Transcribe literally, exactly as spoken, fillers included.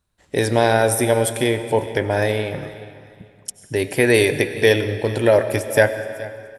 Es más, digamos que por tema de, de que de, de, de algún controlador que esté